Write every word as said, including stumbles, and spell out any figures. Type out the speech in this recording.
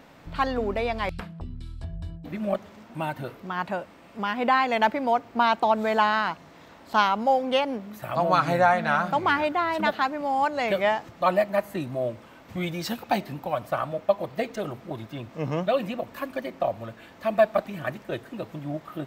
ท่านรู้ได้ยังไงพี่มดมาเถอะมาเถอะมาให้ได้เลยนะพี่มดมาตอนเวลาสามโมงเย็นต้องมาให้ได้นะต้องมาให้ได้นะคะพี่มดเลยอย่างเงี้ยตอนแรกนัดสี่โมงอยู่ดีฉันก็ไปถึงก่อนสามโมงปรากฏได้เจอหลวงปู่จริงๆแล้วอย่างที่บอกท่านก็ได้ตอบหมดเลยทำไปปาฏิหาริย์ที่เกิดขึ้นกับคุณยูคือ